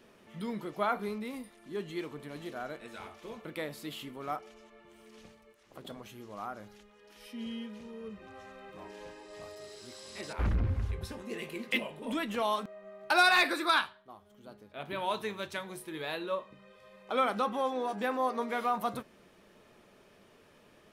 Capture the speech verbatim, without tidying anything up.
Dunque qua quindi io giro, continuo a girare. Esatto. Perché se scivola facciamo scivolare. Scivol. No, basta. Esatto. E possiamo dire che il gioco. Due giochi. Allora eccoci qua. No, scusate. È la prima volta che facciamo questo livello. Allora dopo abbiamo non vi avevamo fatto